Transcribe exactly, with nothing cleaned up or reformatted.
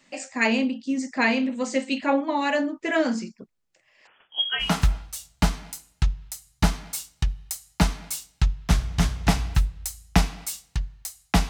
dez quilômetros, quinze quilômetros, você fica uma hora no trânsito.